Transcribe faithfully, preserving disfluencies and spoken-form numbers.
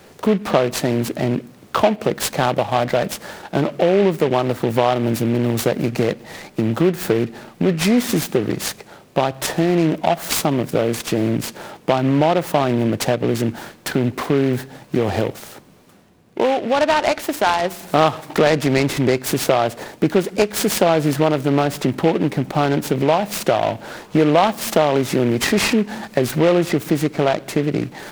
good proteins and complex carbohydrates and all of the wonderful vitamins and minerals that you get in good food reduces the risk by turning off some of those genes, by modifying your metabolism to improve your health. Well, what about exercise? Oh, glad you mentioned exercise, because exercise is one of the most important components of lifestyle. Your lifestyle is your nutrition as well as your physical activity.